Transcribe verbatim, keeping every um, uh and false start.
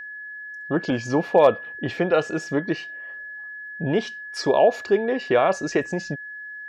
Wirklich, sofort. Ich finde, das ist wirklich nicht zu aufdringlich. Ja, es ist jetzt nicht die